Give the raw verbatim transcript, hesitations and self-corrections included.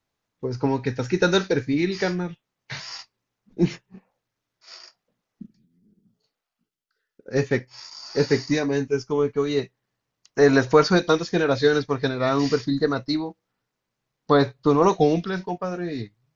Pues como que estás quitando el perfil, carnal. Efec- Efectivamente, es como que, oye, el esfuerzo de tantas generaciones por generar un perfil llamativo, pues tú no lo cumples, compadre.